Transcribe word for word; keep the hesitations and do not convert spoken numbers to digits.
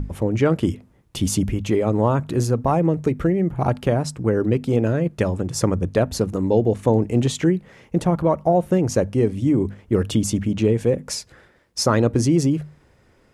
Phone Junkie. T C P J Unlocked is a bi-monthly premium podcast where Mickey and I delve into some of the depths of the mobile phone industry and talk about all things that give you your T C P J fix. Sign up is easy.